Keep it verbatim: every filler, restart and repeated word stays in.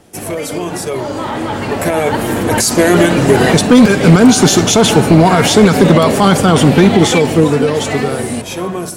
The first one, so we're kind of experimenting with it. It's been immensely successful from what I've seen. I think about five thousand people or so through the doors today. Showmaster